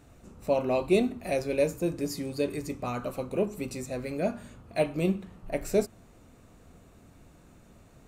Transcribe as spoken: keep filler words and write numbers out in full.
for login, as well as the, this user is a part of a group which is having a admin access.